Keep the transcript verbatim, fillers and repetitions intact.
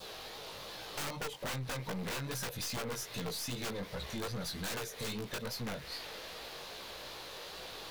Ambos cuentan con grandes aficiones que los siguen en partidos nacionales e internacionales.